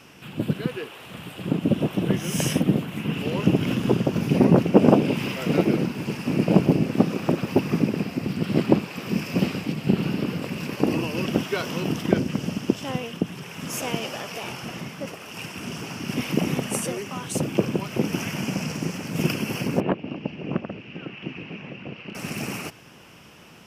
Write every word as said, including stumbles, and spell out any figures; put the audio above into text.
Good. Very good. More. Alright, that's it. Hold on, hold what you got, hold what you got. Sorry. Sorry about that. That's so awesome.